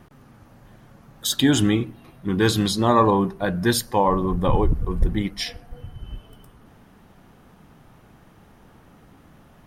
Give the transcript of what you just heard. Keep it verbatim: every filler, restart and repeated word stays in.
Excuse me, nudism is not allowed at this part of the of the beach.